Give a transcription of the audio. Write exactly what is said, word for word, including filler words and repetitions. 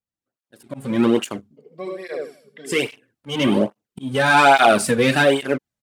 Me estoy confundiendo mucho. dos días, ok. Sí, mínimo. Y ya se deja ir